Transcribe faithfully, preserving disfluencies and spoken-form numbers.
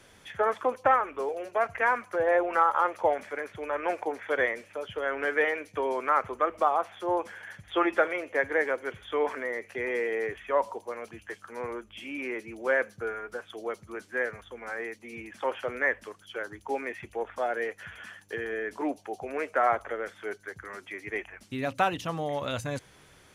Ci stanno ascoltando. Un barcamp è una unconference, una non conferenza, cioè un evento nato dal basso, solitamente aggrega persone che si occupano di tecnologie, di web, adesso web due punto zero, insomma, e di social network, cioè di come si può fare eh, gruppo, comunità attraverso le tecnologie di rete. In realtà, diciamo, se ne